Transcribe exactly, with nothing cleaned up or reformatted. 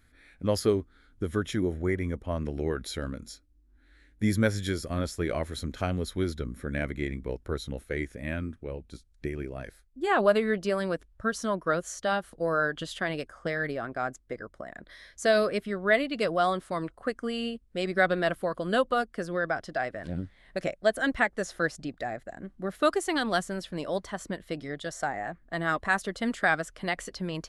and also the virtue of waiting upon the Lord sermons. These messages honestly offer some timeless wisdom for navigating both personal faith and, well, just daily life. Yeah, whether you're dealing with personal growth stuff or just trying to get clarity on God's bigger plan. So if you're ready to get well-informed quickly, maybe grab a metaphorical notebook because we're about to dive in. Yeah. Okay, let's unpack this first deep dive then. We're focusing on lessons from the Old Testament figure Josiah and how Pastor Tim Travis connects it to maintaining